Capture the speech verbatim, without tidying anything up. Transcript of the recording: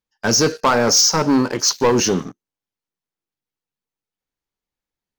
as if by a sudden explosion.